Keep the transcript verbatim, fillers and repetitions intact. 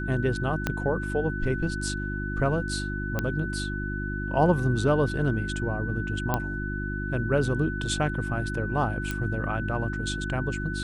And is not the court full of papists, prelates, malignants, all of them zealous enemies to our religious model, and resolute to sacrifice their lives for their idolatrous establishments?